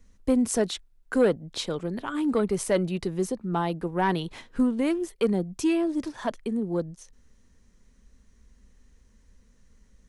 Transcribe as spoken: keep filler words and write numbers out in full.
been such good children that I'm going to send you to visit my granny, who lives in a dear little hut in the woods."